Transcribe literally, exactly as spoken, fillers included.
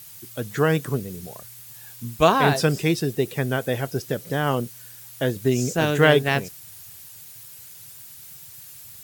a drag queen anymore. But in some cases, they cannot. They have to step down as being so a drag queen.